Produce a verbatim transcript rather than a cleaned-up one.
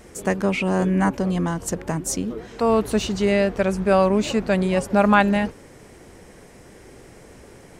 Z tego, że na to nie ma akceptacji. To, co się dzieje teraz w Białorusi, to nie jest normalne.